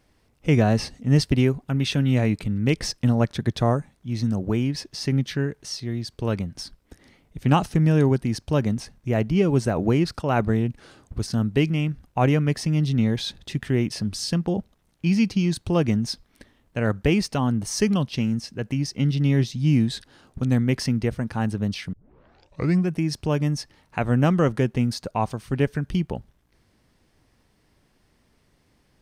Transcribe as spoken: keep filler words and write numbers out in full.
Hey guys, in this video I'm going to be showing you how you can mix an electric guitar using the Waves Signature Series plugins. If you're not familiar with these plugins, the idea was that Waves collaborated with some big name audio mixing engineers to create some simple, easy to use plugins that are based on the signal chains that these engineers use when they're mixing different kinds of instruments. I think that these plugins have a number of good things to offer for different people.